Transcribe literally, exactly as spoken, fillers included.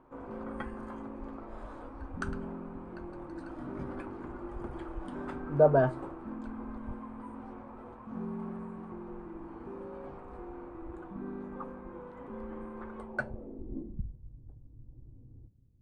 The best.